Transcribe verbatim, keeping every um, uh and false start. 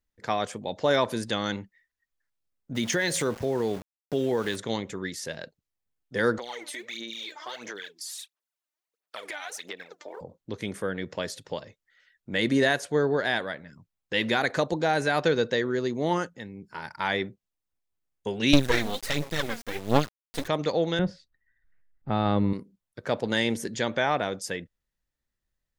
The college football playoff is done. The transfer portal board is going to reset. There are going to be hundreds of guys that get in the portal looking for a new place to play. Maybe that's where we're at right now. They've got a couple guys out there that they really want, and I, I believe they will take them if they want to come to Ole Miss. Um, a couple names that jump out, I would say